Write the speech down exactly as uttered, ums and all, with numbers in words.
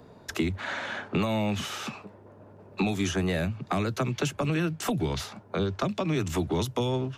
No, mówi, że nie, ale tam też panuje dwugłos. Tam panuje dwugłos, bo